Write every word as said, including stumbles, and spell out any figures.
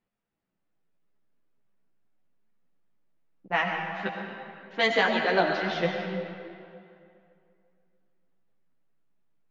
来分分享你的冷知识。